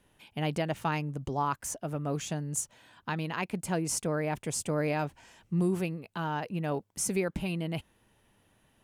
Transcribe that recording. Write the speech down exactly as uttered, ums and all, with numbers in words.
and identifying the blocks of emotions. I mean, I could tell you story after story of moving, uh, you know, severe pain in a